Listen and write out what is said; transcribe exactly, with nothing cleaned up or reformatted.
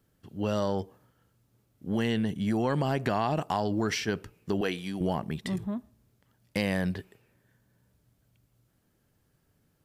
well, when you're my God, I'll worship the way you want me to. Mm-hmm. And